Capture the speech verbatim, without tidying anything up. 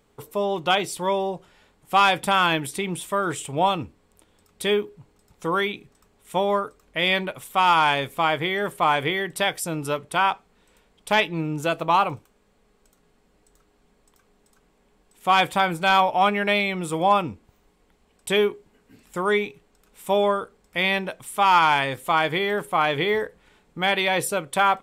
full dice roll five times. Teams first. One, two, three, four, and five. Five here, five here. Texans up top. Titans at the bottom. Five times now on your names. One, two, three, four, and five. Five here, five here. Matty Ice up top.